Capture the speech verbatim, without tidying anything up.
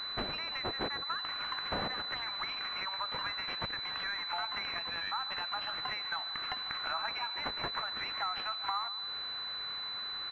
Mais la majorité, non. Alors, regardez ce qui se produit quand j'augmente